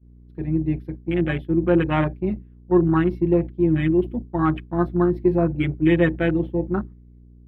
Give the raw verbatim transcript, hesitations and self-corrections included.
करेंगे, देख सकते हैं ढाई सौ रुपये लगा रखे हैं और माइंस सिलेक्ट किए हुए हैं दोस्तों। पाँच पाँच माइंस के साथ गेम प्ले रहता है दोस्तों अपना।